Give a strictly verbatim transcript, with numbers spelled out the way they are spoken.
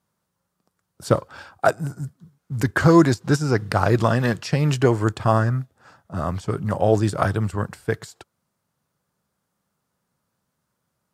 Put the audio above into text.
So uh, the code is, this is a guideline, and it changed over time. Um, so, you know, all these items weren't fixed